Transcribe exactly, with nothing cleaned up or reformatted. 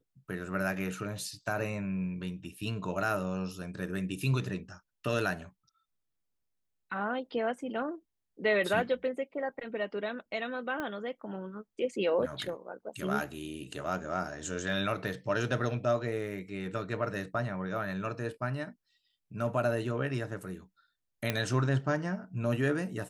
pero es verdad que suelen estar en veinticinco grados, entre veinticinco y treinta todo el año. Ay, qué vacilón. De verdad, Sí, yo pensé que la temperatura era más baja, no sé, como unos no, que, dieciocho o algo que va así. aquí, que va, que va. Eso es en el norte. Por eso te he preguntado que, que, to- qué parte de España, porque claro, en el norte de España no para de llover y hace frío. En el sur de España no llueve y hace